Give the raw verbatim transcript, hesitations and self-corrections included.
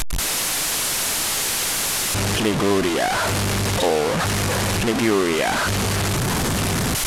Liguria or Liguria.